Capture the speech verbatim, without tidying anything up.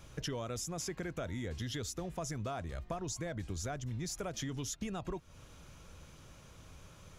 sete horas na Secretaria de Gestão Fazendária para os débitos administrativos e na Procuradoria